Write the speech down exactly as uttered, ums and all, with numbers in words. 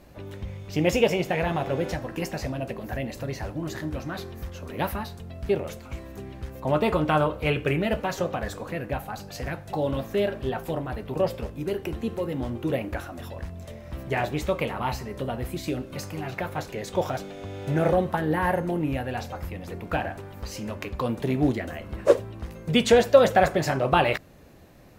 Si me sigues en Instagram, aprovecha porque esta semana te contaré en Stories algunos ejemplos más sobre gafas y rostros. Como te he contado, el primer paso para escoger gafas será conocer la forma de tu rostro y ver qué tipo de montura encaja mejor. Ya has visto que la base de toda decisión es que las gafas que escojas no rompan la armonía de las facciones de tu cara, sino que contribuyan a ella. Dicho esto, estarás pensando, vale,